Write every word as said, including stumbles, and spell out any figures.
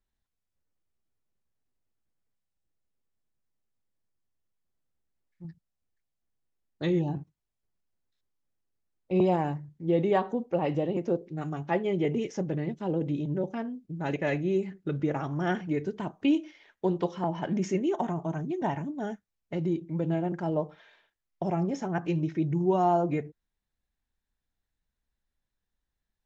Iya. Iya, jadi aku pelajarin itu. Nah, makanya jadi sebenarnya kalau di Indo kan balik lagi lebih ramah gitu, tapi untuk hal-hal di sini orang-orangnya nggak ramah. Jadi beneran kalau orangnya sangat individual gitu.